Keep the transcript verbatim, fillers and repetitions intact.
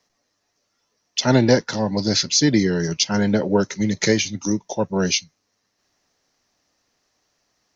China Netcom was a subsidiary of China Network Communications Group Corporation.